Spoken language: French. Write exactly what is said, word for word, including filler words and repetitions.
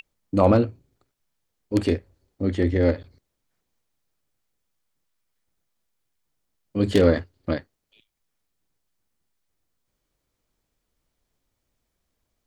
Normal? Ok. Ok, ok, ouais. Ok, ouais. Ouais.